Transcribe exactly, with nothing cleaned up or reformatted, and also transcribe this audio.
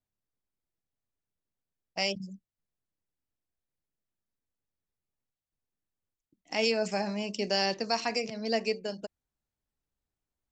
ايوه، ايوه فاهمه كده، تبقى حاجه جميله جدا.